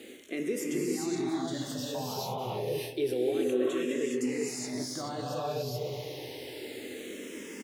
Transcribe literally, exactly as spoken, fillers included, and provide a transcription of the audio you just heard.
And this genealogy from Genesis five is like the genetic test that dives